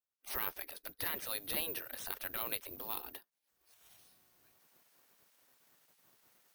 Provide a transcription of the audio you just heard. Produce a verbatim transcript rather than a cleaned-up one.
Traffic is potentially dangerous after donating blood.